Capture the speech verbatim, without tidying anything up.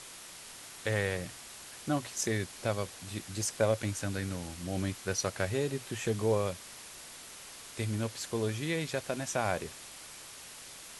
É, não, que você tava, di- disse que estava pensando aí no momento da sua carreira e tu chegou a, terminou psicologia e já tá nessa área.